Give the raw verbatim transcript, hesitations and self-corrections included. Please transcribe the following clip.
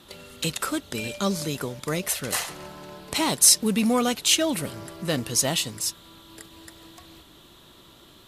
It could be a legal breakthrough. Pets would be more like children than possessions.